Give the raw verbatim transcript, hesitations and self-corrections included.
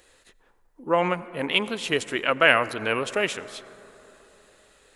Roman and English history abounds in illustrations.